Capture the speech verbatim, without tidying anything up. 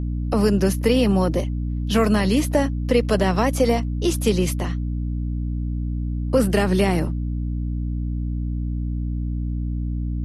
в индустрии моды, журналиста, преподавателя и стилиста. Поздравляю!